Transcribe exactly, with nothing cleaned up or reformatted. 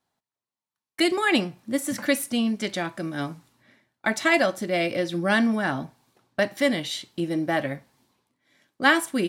Good morning. This is Christine DiGiacomo. Our title today is Run Well, but Finish Even Better. Last week,